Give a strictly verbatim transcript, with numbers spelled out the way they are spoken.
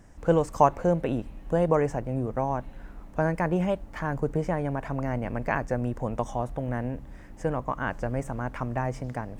เพื่อลดคอสเพิ่มไปอีกเพื่อให้บริษัทยังอยู่รอดเพราะฉะนั้นการที่ให้ทางคุณพิชยายังมาทำงานเนี่ยมันก็อาจจะมีผลต่อคอสตรงนั้นซึ่งเราก็อาจจะไม่สามารถทำได้เช่นกัน